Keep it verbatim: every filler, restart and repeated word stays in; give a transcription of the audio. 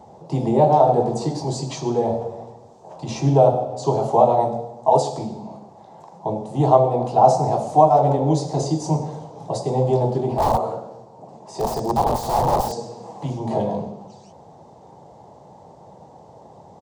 die Lehrer an der Bezirksmusikschule die Schüler so hervorragend ausbilden. Und wir haben in den Klassen hervorragende Musiker sitzen, aus denen wir natürlich auch sehr, sehr gut ausbilden können.